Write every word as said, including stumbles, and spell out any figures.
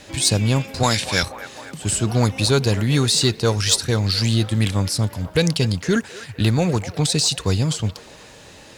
plus amiens point f r. Ce second épisode a lui aussi été enregistré en juillet deux mille vingt-cinq en pleine canicule. Les membres du Conseil citoyen sont